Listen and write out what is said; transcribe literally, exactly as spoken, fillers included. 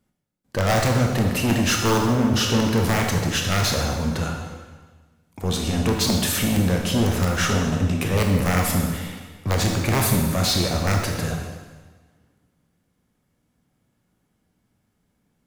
Der Reiter gab dem Tier die Sporen und stürmte weiter die Straße herunter, wo sich ein Dutzend fliehender Kiewer schon in die Gräben warfen, weil sie begriffen, was sie erwartete.